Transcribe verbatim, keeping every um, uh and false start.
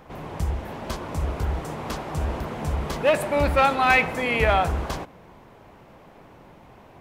This booth, unlike the uh,